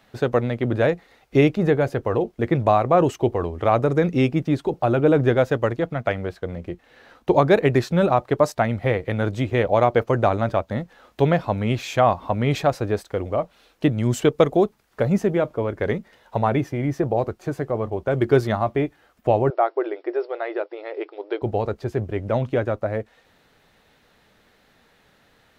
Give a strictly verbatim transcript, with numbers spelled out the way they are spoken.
से पढ़ने की बजाय एक ही जगह से पढ़ो, लेकिन बार बार उसको पढ़ो, रादर देन एक ही चीज को अलग अलग जगह से पढ़ के अपना टाइम वेस्ट करने की। तो अगर एडिशनल आपके पास टाइम है, एनर्जी है और आप एफर्ट डालना चाहते हैं, तो मैं हमेशा हमेशा सजेस्ट करूंगा कि न्यूज़पेपर को कहीं से भी आप कवर करें। हमारी सीरीज से बहुत अच्छे से कवर होता है, बिकॉज यहाँ पे फॉरवर्ड बैकवर्ड लिंकेजेस बनाई जाती हैं, एक मुद्दे को बहुत अच्छे से ब्रेक डाउन किया जाता है।